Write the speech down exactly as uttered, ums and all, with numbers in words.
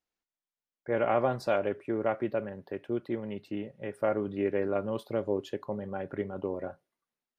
Per avanzare più rapidamente tutti uniti e far udire la nostra voce come mai prima d'ora.